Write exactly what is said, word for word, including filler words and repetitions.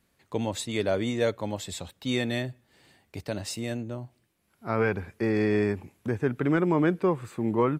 ¿Cómo sigue la vida? ¿Cómo se sostiene? ¿Qué están haciendo? A ver, eh, desde el primer momento fue un gol